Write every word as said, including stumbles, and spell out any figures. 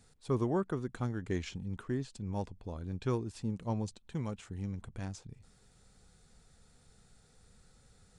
So the work of the congregation increased and multiplied until it seemed almost too much for human capacity.